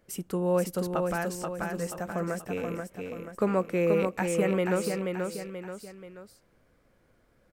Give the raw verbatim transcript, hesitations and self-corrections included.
si tuvo si estos tuvo papás, estos papás de esta papás, forma, de que, forma que como que, como que hacían menos, hacían menos, hacían menos, hacían menos